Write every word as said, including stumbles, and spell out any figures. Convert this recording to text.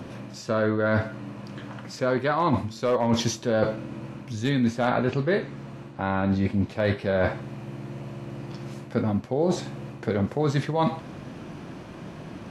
So uh, see how we get on. So I'll just uh, zoom this out a little bit, and you can take uh, put it on pause. Put it on pause if you want.